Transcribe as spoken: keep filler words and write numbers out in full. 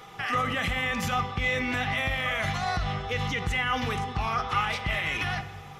Throw your hands up in the air if you're down with R I A.